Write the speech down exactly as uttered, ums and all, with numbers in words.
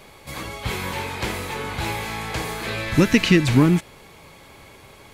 Let the kids run